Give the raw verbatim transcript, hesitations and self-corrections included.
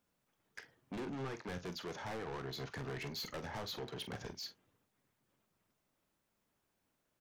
Newton-like methods with higher orders of convergence are the Householder's methods.